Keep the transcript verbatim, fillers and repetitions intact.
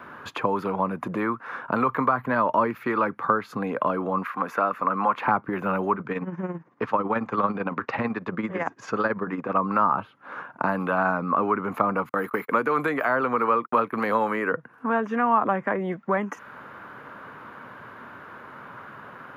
chose I wanted to do. And looking back now, I feel like personally I won for myself, and I'm much happier than I would have been mm-hmm. if I went to London and pretended to be this yeah. celebrity that I'm not, and um, I would have been found out very quick. And I don't think Ireland would have wel- welcomed me home either. Well, do you know what, like I you went